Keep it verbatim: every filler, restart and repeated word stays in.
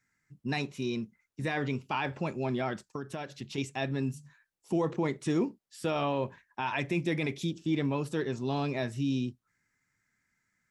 nineteen. He's averaging five point one yards per touch to Chase Edmonds' four point two. So uh, I think they're going to keep feeding Mostert as long as he